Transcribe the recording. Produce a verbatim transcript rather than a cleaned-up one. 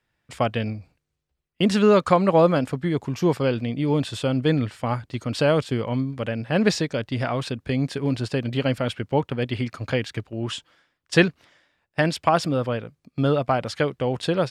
fra den indtil videre kommende rådmand for by- og kulturforvaltning i Odense, Søren Windel fra De Konservative, om hvordan han vil sikre, at de her afsat penge til Odense Stadion, de rent faktisk bliver brugt, og hvad de helt konkret skal bruges til. Hans pressemedarbejder skrev dog til os,